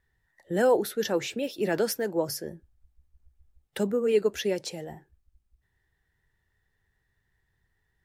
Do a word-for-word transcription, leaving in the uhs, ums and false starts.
Leo usłyszał śmiech i radosne głosy. To były jego przyjaciele.